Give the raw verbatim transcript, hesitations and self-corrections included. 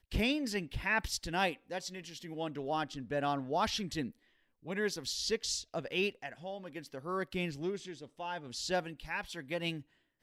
Canes and Caps tonight. That's an interesting one to watch and bet on. Washington, winners of six of eight at home against the Hurricanes, losers of five of seven. Caps are getting